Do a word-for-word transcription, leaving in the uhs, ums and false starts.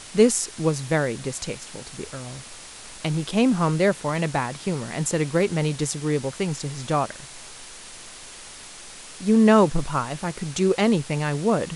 This was very distasteful to the Earl, and he came home therefore in a bad humour, and said a great many disagreeable things to his daughter. "You know, Papa, if I could do anything I would,"